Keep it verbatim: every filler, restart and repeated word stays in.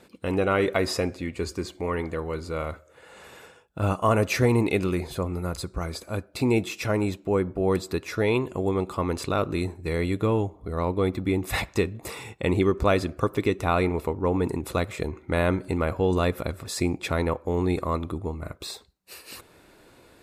And then I, I sent you just this morning, there was a, uh, on a train in Italy, so I'm not surprised. A teenage Chinese boy boards the train. A woman comments loudly, "There you go, we're all going to be infected." And he replies in perfect Italian with a Roman inflection, "Ma'am, in my whole life, I've seen China only on Google Maps."